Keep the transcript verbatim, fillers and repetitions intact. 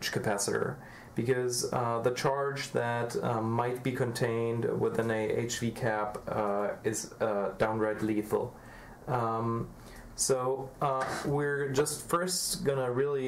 capacitor, because uh, the charge that uh, might be contained within a H V cap uh, is uh, downright lethal. Um, so uh, we're just first gonna really